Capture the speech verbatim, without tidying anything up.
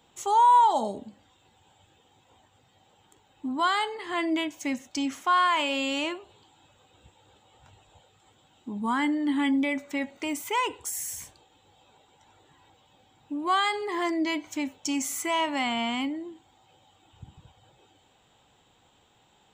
four. one hundred fifty-five. one hundred fifty-six. one hundred fifty-seven.